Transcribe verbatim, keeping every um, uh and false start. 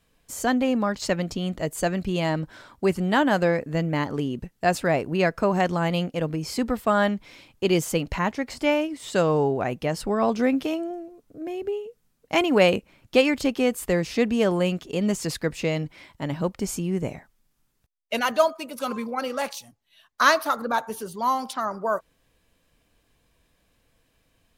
Sunday, March seventeenth at seven p.m. with none other than Matt Lieb. That's right. We are co-headlining. It'll be super fun. It is Saint Patrick's Day, so I guess we're all drinking, maybe? Anyway, get your tickets. There should be a link in this description, and I hope to see you there. And I don't think it's going to be one election. I'm talking about this as long-term work.